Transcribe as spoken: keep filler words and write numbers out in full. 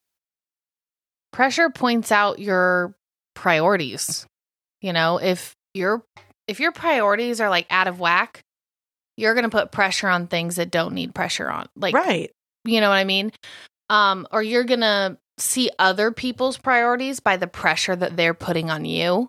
Pressure points out your priorities. You know, if your if your priorities are like out of whack, you're going to put pressure on things that don't need pressure on. Like, right. You know what I mean? Um, or you're going to see other people's priorities by the pressure that they're putting on you.